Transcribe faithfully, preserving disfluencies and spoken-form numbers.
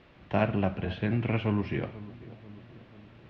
la present resolució.